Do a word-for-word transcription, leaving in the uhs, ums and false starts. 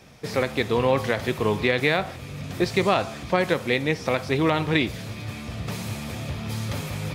इस सड़क के दोनों ओर ट्रैफिक को रोक दिया गया। इसके बाद फाइटर प्लेन ने सड़क से ही उड़ान भरी।